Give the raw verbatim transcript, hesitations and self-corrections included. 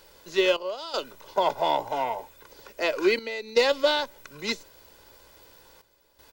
The rug. uh, we may never be